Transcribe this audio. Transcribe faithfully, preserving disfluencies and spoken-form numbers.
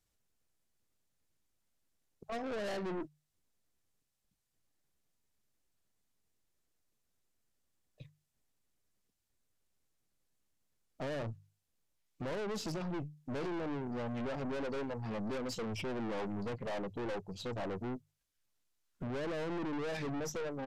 هو يعني اه ما هو بص يا صاحبي، دايما يعني الواحد ولا دايما هيقضيها مثلا شغل او مذاكره على طول او كورسات على طول، ولا عمر الواحد مثلا